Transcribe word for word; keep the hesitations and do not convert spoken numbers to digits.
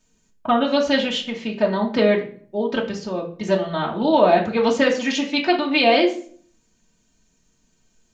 Quando você justifica não ter outra pessoa pisando na Lua, é porque você se justifica do viés.